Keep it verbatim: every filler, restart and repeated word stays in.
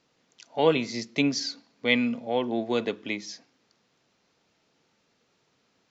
all his things went all over the place